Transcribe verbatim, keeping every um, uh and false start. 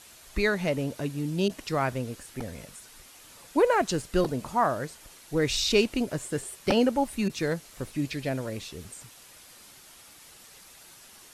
spearheading a unique driving experience. We're not just building cars, we're shaping a sustainable future for future generations.